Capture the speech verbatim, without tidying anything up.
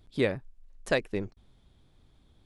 Here, take them.